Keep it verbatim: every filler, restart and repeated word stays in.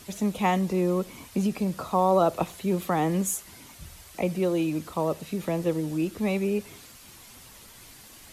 person can do is you can call up a few friends. Ideally, you would call up a few friends every week, maybe,